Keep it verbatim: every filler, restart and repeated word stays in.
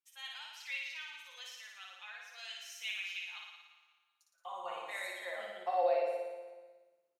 Is that up? Strange Town was the listener vote. Ours was San Myshuno. Always. Very true. Mm-hmm. Always.